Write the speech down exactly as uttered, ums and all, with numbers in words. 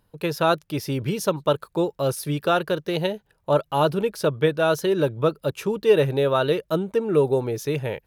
के साथ किसी भी संपर्क को अस्वीकार करते हैं और आधुनिक सभ्यता से लगभग अछूते रहने वाले अंतिम लोगों में से हैं।